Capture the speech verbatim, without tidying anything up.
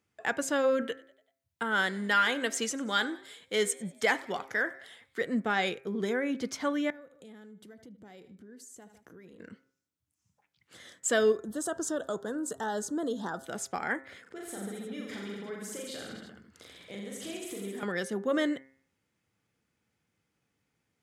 Episode uh, nine of season one is Deathwalker, written by Larry DiTillio and directed by Bruce Seth Green. So this episode opens, as many have thus far, with somebody new coming aboard the station. In this case, the newcomer is a woman